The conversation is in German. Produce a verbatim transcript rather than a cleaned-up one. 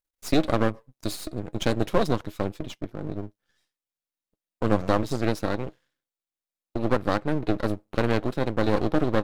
aber das äh, entscheidende Tor ist noch gefallen für die Spielvereinigung. Und auch ja. da müssen wir wieder sagen, Robert Wagner, also Branimir Gota hat den Ball erobert, Robert